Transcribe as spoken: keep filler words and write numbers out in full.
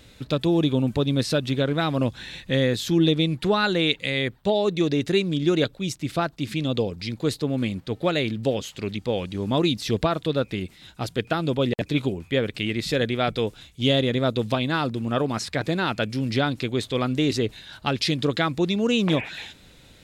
con un po' di messaggi che arrivavano eh, sull'eventuale eh, podio dei tre migliori acquisti fatti fino ad oggi. In questo momento qual è il vostro di podio? Maurizio, parto da te, aspettando poi gli altri colpi, eh, perché ieri sera è arrivato ieri è arrivato Wijnaldum, una Roma scatenata, aggiunge anche questo olandese al centrocampo di Mourinho.